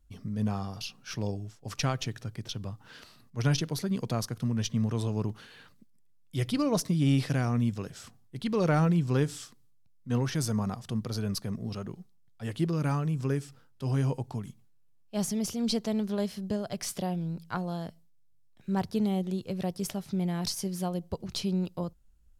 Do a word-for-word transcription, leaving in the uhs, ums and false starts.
Mynář, Šlouf, Ovčáček taky třeba. Možná ještě poslední otázka k tomu dnešnímu rozhovoru. Jaký byl vlastně jejich reálný vliv? Jaký byl reálný vliv Miloše Zemana v tom prezidentském úřadu? A jaký byl reálný vliv toho jeho okolí? Já si myslím, že ten vliv byl extrémní, ale Martin Nejedlý i Vratislav Mynář si vzali poučení od